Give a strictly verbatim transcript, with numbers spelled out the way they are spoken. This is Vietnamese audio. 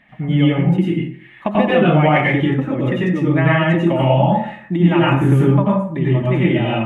Nhiều chị. Không biết là ngoài cái kiến thức ở trên trường ra chị có đi làm từ sớm không để có thể